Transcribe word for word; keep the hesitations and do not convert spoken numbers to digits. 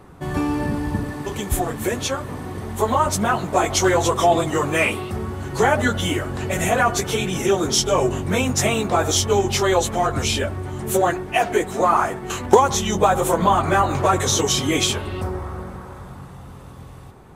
Looking for adventure? Vermont's mountain bike trails are calling your name. Grab your gear and head out to Katy Hill in Stowe, maintained by the Stowe Trails Partnership, for an epic ride, brought to you by the Vermont Mountain Bike Association.